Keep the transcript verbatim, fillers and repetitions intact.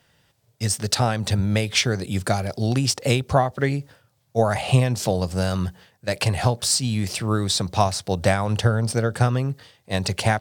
is the time to make sure that you've got at least a property or a handful of them that can help see you through some possible downturns that are coming and to capture